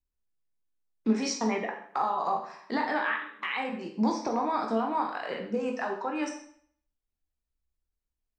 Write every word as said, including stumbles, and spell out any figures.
مفيش فنادق. اه اه. لا لا، ع- عادي. بص، طالما طالما بيت او قرية